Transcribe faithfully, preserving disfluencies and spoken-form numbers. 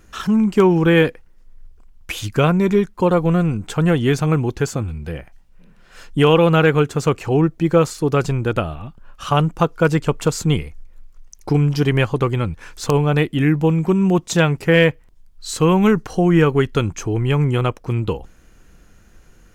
한겨울에 비가 내릴 거라고는 전혀 예상을 못했었는데 여러 날에 걸쳐서 겨울비가 쏟아진 데다 한파까지 겹쳤으니 굶주림에 허덕이는 성안의 일본군 못지않게 성을 포위하고 있던 조명연합군도